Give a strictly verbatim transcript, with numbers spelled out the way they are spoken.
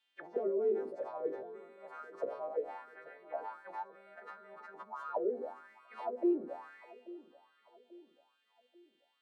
เจ้ารู้จะพาไปจะพาไปเอาเอา